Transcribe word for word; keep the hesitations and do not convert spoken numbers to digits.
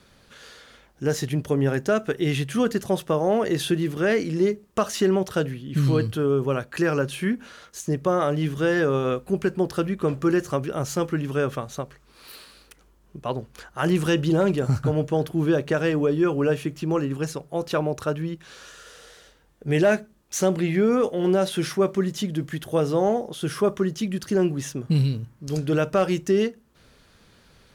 Là, c'est une première étape et j'ai toujours été transparent et ce livret, il est partiellement traduit. Il faut mmh. être euh, voilà, clair là-dessus. Ce n'est pas un livret euh, complètement traduit comme peut l'être un, un simple livret, enfin simple. Pardon, un livret bilingue, comme on peut en trouver à Carré ou ailleurs, où là, effectivement, les livrets sont entièrement traduits. Mais là, Saint-Brieuc, on a ce choix politique depuis trois ans, ce choix politique du trilinguisme. Mmh. Donc de la parité